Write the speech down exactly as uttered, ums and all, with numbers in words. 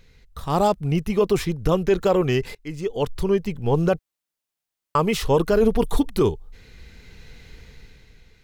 খারাপ নীতিগত সিদ্ধান্তের কারণে এই যে অর্থনৈতিক মন্দা, আমি সরকারের ওপর ক্ষুব্ধ।